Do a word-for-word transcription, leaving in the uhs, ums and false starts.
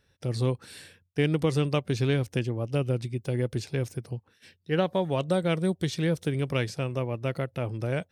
ਤਿੰਨ ਸੌ ਤਿੰਨ ਪਰਸੈਂਟ ਦਾ ਪਿਛਲੇ ਹਫ਼ਤੇ 'ਚ ਵਾਧਾ ਦਰਜ ਕੀਤਾ ਗਿਆ ਪਿਛਲੇ ਹਫ਼ਤੇ ਤੋਂ। ਜਿਹੜਾ ਆਪਾਂ ਵਾਧਾ ਕਰਦੇ ਉਹ ਪਿਛਲੇ ਹਫ਼ਤੇ ਦੀਆਂ ਪ੍ਰਾਈਸਾਂ ਦਾ ਵਾਧਾ ਘਾਟਾ ਹੁੰਦਾ ਆ।